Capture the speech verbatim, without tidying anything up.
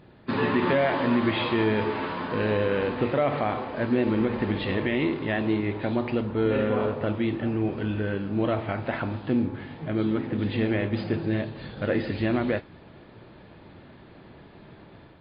الدفاع اللي باش تترافع امام المكتب الجامعي، يعني كمطلب طالبين انه المرافعه نتاعهم تتم امام المكتب الجامعي باستثناء رئيس الجامعه.